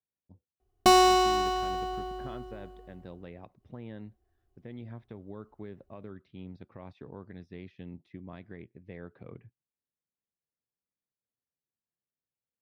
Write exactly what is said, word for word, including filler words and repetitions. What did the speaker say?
kind of the proof of concept, and they'll lay out the plan. But then you have to work with other teams across your organization to migrate their code.